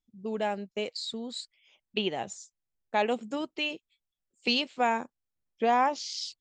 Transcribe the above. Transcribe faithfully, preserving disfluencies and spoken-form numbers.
durante sus vidas. Call of Duty, FIFA, Crash,